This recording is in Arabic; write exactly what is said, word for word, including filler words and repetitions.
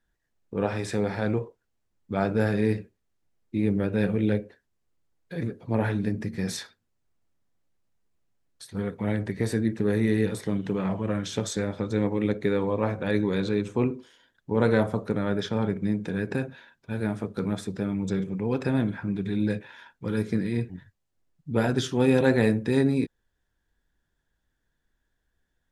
وراح يساوي حاله. بعدها إيه؟ يجي بعدها يقول لك مراحل الانتكاسة. أصل لك مراحل الانتكاسة دي بتبقى هي هي أصلا بتبقى عبارة عن الشخص، يعني خلاص زي ما بقول لك كده، هو راح يتعالج بقى زي الفل، وراجع مفكر بعد شهر اتنين تلاتة، راجع مفكر نفسه تمام وزي الفل، هو تمام الحمد لله. ولكن إيه، بعد شوية راجع تاني.